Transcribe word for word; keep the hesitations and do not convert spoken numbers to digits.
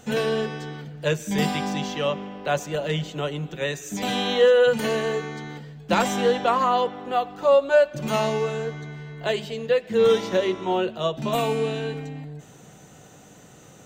Es sättigt sich ja, dass ihr euch noch interessiert, dass ihr überhaupt noch kommen trauet, euch in der Kirche mal erbaut.